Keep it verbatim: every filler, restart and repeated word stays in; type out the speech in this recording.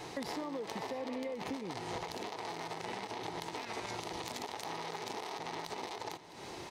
Very similar to seventy eighteen.